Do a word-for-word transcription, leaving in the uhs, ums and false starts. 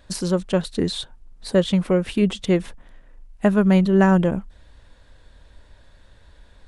Officers of justice, searching for a fugitive, ever made louder.